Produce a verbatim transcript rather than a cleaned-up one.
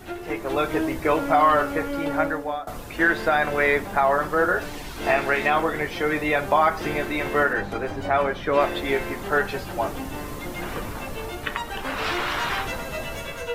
Take a look at the GoPower fifteen hundred watt pure sine wave power inverter. And right now we're going to show you the unboxing of the inverter. So this is how it would show up to you if you purchased one.